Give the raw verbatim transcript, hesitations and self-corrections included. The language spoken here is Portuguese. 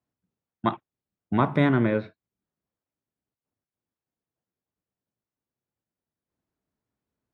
Uma, uma pena mesmo.